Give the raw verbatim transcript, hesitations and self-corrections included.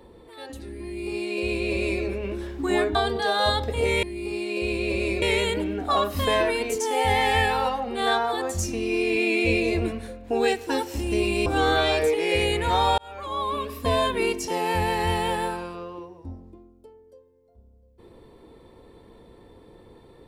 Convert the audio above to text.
A dream, we're bound up in a fairy tale, now a team with a theme, writing our own fairy tale.